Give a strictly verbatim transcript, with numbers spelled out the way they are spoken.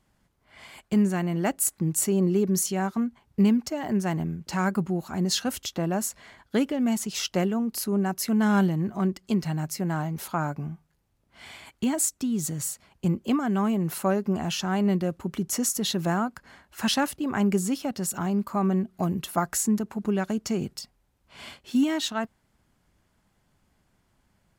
In seinen letzten zehn Lebensjahren nimmt er in seinem Tagebuch eines Schriftstellers regelmäßig Stellung zu nationalen und internationalen Fragen. Erst dieses in immer neuen Folgen erscheinende publizistische Werk verschafft ihm ein gesichertes Einkommen und wachsende Popularität. Hier schreibt